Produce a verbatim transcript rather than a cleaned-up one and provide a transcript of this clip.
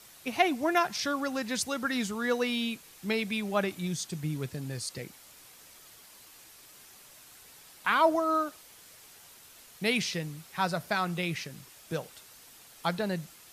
hey, we're not sure religious liberty is really maybe what it used to be within this state. Our nation has a foundation built. I've done a